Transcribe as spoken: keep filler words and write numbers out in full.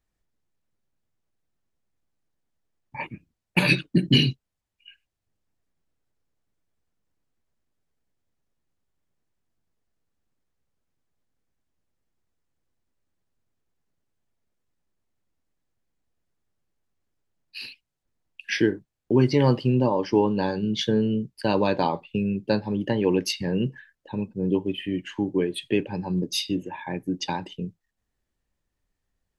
是，我也经常听到说男生在外打拼，但他们一旦有了钱，他们可能就会去出轨，去背叛他们的妻子、孩子、家庭。